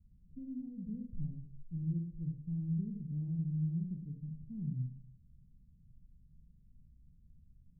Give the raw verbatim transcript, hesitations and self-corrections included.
Kitty had a deer park in which were quantities of wild animals of different kinds.